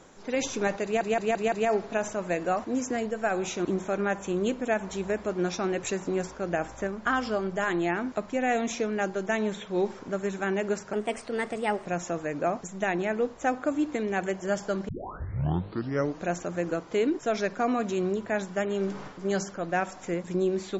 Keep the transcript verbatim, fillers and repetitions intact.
W treści materiału prasowego nie znajdowały się informacje nieprawdziwe podnoszone przez wnioskodawcę, a żądania opierają się na dodaniu słów do wyrwanego z kontekstu materiału prasowego zdania lub całkowitym nawet zastąpieniu materiału prasowego tym, co rzekomo dziennikarz zdaniem wnioskodawcy w nim sugeruje.